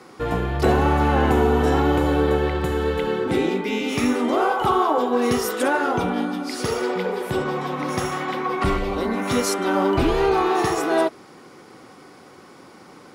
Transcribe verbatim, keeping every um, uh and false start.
Maybe you were always drowned, and you just now realize that